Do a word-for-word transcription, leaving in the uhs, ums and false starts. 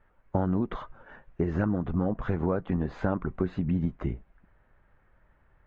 En outre, les amendements prévoient une simple possibilité.